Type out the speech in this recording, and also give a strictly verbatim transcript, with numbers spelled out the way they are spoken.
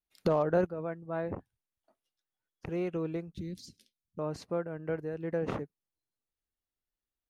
The order, governed by three ruling chiefs, prospered under their leadership.